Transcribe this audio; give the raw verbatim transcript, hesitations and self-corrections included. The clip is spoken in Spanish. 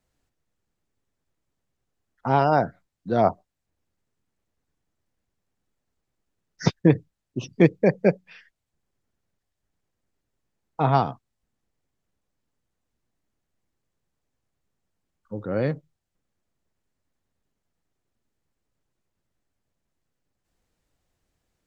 Ah, ya. Ajá, ok.